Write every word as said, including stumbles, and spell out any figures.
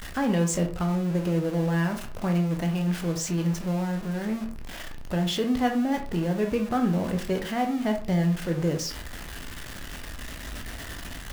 "I know," said Polly with a gay little laugh, pointing with a handful of seed into the library. "But I shouldn't have met the other big bundle if it hadn't have been for this."